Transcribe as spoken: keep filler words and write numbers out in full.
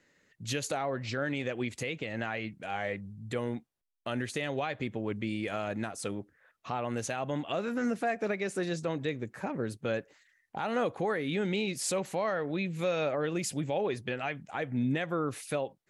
just our journey that we've taken. I, I don't understand why people would be uh, not so hot on this album, other than the fact that I guess they just don't dig the covers. But I don't know, Corey, you and me so far, we've, uh, or at least we've always been, I've, I've never felt